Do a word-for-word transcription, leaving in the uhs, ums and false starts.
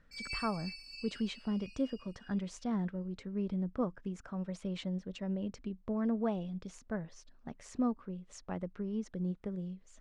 power, which we should find it difficult to understand were we to read in a book these conversations which are made to be borne away and dispersed like smoke wreaths by the breeze beneath the leaves.